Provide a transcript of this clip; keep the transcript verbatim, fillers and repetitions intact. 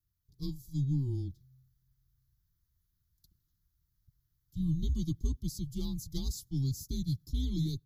of the world. If you remember, the purpose of John's Gospel is stated clearly at